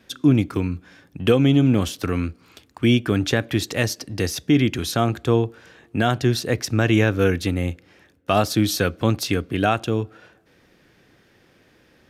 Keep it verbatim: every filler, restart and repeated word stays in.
unicum, Dominum nostrum, qui conceptus est de Spiritu Sancto, natus ex Maria Virgine, passus ab Pontio Pilato,